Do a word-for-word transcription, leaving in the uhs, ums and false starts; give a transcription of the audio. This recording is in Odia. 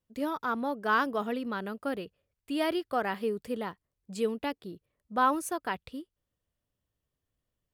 ଧ୍ୟ ଆମ ଗାଁ ଗହଳିମାନଙ୍କରେ ତିଆରି କରାହେଉଥିଲା, ଯେଉଁଟାକି ବାଉଁଶ କାଠି